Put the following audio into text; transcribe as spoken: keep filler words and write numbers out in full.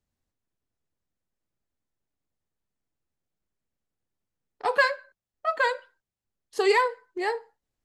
Okay. Okay. So yeah, yeah.